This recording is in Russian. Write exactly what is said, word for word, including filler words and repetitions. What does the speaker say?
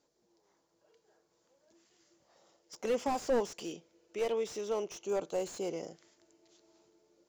склифосовский первый сезон четвертая серия